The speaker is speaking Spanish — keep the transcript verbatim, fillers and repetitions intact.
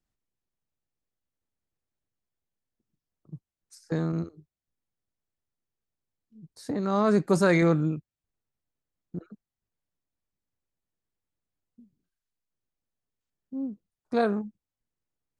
Sí, sí, no, es cosa de que... Mm, claro.